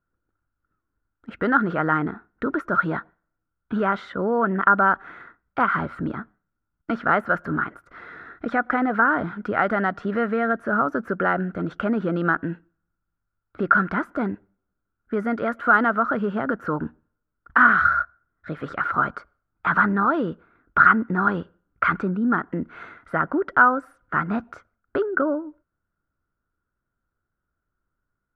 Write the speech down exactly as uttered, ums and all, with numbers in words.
»Ich bin doch nicht alleine. Du bist doch hier.« »Ja schon, aber er half mir. Ich weiß, was du meinst. Ich habe keine Wahl. Die Alternative wäre, zu Hause zu bleiben, denn ich kenne hier niemanden.« »Wie kommt das denn?« »Wir sind erst vor einer Woche hierher gezogen.« »Ach«, rief ich erfreut. Er war neu, brandneu, kannte niemanden, sah gut aus, war nett. Bingo!